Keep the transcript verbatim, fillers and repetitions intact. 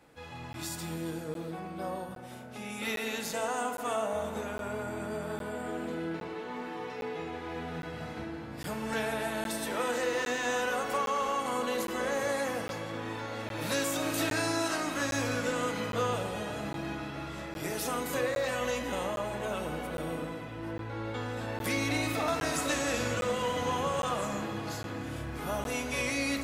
Be still and know He is our Father. Come rest your head upon His breast. Listen to the rhythm of His unfailing heart of love, beating for His little ones, calling each